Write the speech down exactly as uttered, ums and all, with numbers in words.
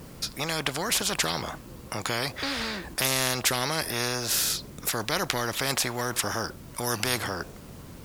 You know, divorce is a trauma, okay? Mm-hmm. And trauma is, for a better part, a fancy word for hurt, or a big hurt.